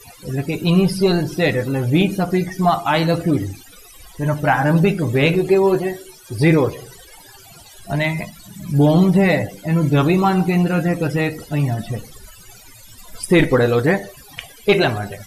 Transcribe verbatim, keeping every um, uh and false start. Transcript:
એટલે કે initial state એટલે વી સફિક્સમાં આઈ લખ્યું છે તેનો પ્રારંભિક વેગ કેવો છે? ઝીરો છે. અને બોમ્બ છે એનું દ્રવ્યમાન કેન્દ્ર છે કશેક અહીંયા છે, સ્થિર પડેલો છે એટલા માટે.